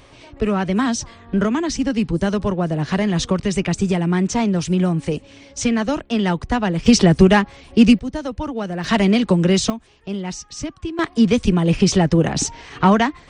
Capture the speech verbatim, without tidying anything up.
Pero además, Román ha sido diputado por Guadalajara en las Cortes de Castilla-La Mancha en dos mil once, senador en la octava legislatura y diputado por Guadalajara en el Congreso en las séptima y décima legislaturas. Ahora